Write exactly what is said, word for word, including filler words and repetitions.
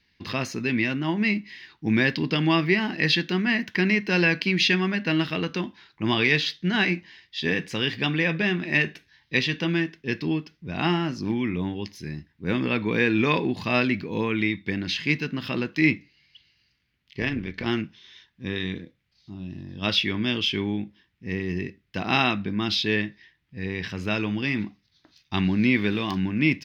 אותך השדה מיד נעמי, ומאת רות המואביה, אשת המת, קנית להקים שם המת על נחלתו. כלומר, יש תנאי שצריך גם לייבם את אשת המת, את רות, ואז הוא לא רוצה. ויאמר הגואל, לא אוכל לגאול לי, פן אשחית את נחלתי. כן, וכאן אה, רש"י אומר שהוא אה, טעה במה שחז"ל אומרים, עמוני ולא עמונית,